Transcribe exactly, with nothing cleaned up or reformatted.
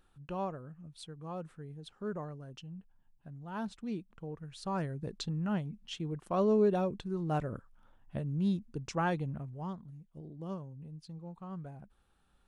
daughter of Sir Godfrey, has heard our legend, and last week told her sire that tonight she would follow it out to the letter and meet the Dragon of Wantley alone in single combat.